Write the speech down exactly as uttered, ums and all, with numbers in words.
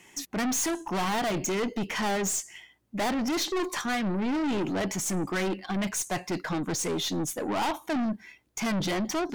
But I'm so glad I did, because that additional time really led to some great unexpected conversations that were often tangential,